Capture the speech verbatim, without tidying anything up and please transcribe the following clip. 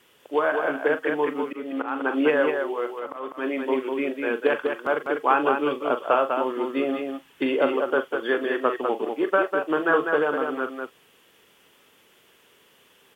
والباقي موجودين معنا مئة وسبعة وثمانين موجودين داخل المركز، وعندنا جزء أشخاص موجودين في المستشفى الجامعي فاطمة بورقيبة. نتمنى السلامة للناس.